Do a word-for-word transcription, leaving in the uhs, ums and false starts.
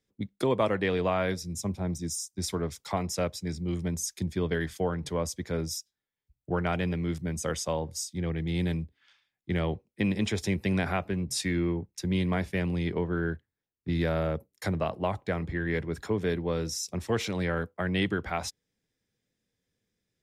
we go about our daily lives, and sometimes these these sort of concepts and these movements can feel very foreign to us because we're not in the movements ourselves. You know what I mean? And you know, an interesting thing that happened to to me and my family over the uh, kind of that lockdown period with COVID was, unfortunately, our our neighbor passed.